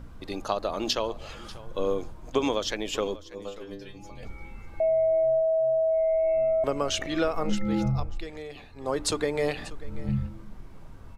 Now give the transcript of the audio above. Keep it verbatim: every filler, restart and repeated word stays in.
mir den Kader anschaue, äh, würden wir wahrscheinlich schon mitreden von dem. Wenn man Spieler anspricht, Abgänge, Neuzugänge,